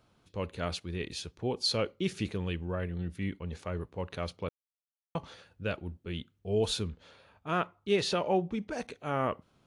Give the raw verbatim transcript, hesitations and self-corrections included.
podcast without your support. So if you can leave a rating and review on your favourite podcast platform, that would be awesome. Uh, yeah, so I'll be back uh,